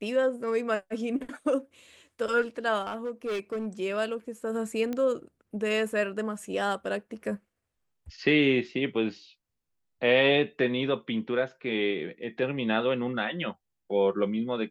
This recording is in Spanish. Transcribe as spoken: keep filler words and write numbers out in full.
productivas, no me imagino todo el trabajo que conlleva lo que estás haciendo, debe ser demasiada práctica. Sí, sí, pues he tenido pinturas que he terminado en un año, por lo mismo de